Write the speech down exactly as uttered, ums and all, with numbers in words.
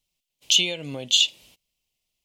Diarmuid